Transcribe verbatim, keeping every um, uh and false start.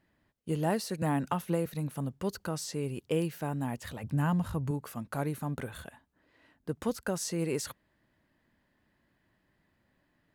Je luistert naar een aflevering van de podcastserie Eva naar het gelijknamige boek van Carrie van Brugge. De podcastserie is